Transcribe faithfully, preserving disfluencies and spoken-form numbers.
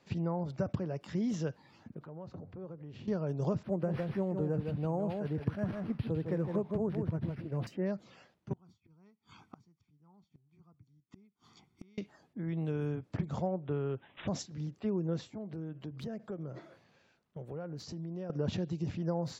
finance d'après la crise. Comment est-ce qu'on peut réfléchir à une refondation de la finance, à des principes sur lesquels reposent les pratiques financières pour assurer à cette finance une durabilité et une plus grande sensibilité aux notions de, de bien commun. Donc voilà le séminaire de la chaîne des finances